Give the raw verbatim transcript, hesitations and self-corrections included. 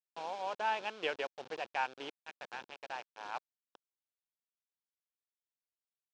อ๋อได้งั้นเดี๋ยวเดี๋ยวผมไปจัดการรีฟให้นะให้ก็ได้ครับ